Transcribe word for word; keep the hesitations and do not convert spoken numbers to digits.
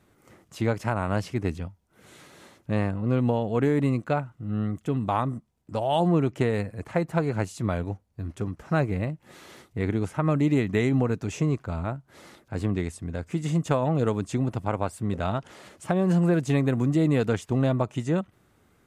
지각 잘 안 하시게 되죠. 네, 오늘 뭐 월요일이니까 음, 좀 마음 너무 이렇게 타이트하게 가시지 말고 좀 편하게. 예, 그리고 삼월 일일 내일 모레 또 쉬니까 가시면 되겠습니다. 퀴즈 신청 여러분 지금부터 바로 받습니다. 삼 연 상대로 진행되는 문재인의 여덟 시 동네 한바 퀴즈.